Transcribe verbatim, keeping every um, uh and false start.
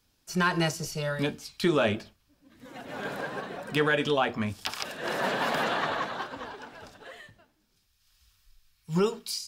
It's not necessary. It's too late. Get ready to like me. Roots.